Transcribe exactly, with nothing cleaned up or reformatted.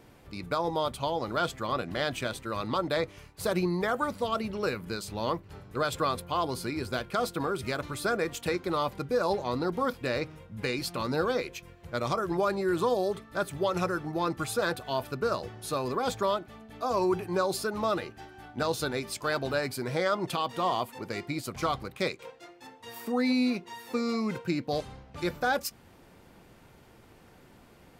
The Belmont Hall and Restaurant in Manchester on Monday said he never thought he'd live this long. The restaurant's policy is that customers get a percentage taken off the bill on their birthday based on their age. At one hundred one years old, that's one hundred one percent off the bill, so the restaurant owed Nelson money. Nelson ate scrambled eggs and ham topped off with a piece of chocolate cake. Free food, people! If that's